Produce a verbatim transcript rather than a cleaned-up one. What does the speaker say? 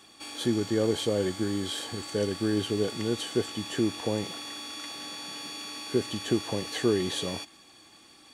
See what the other side agrees, if that agrees with it, and it's fifty-two point three, so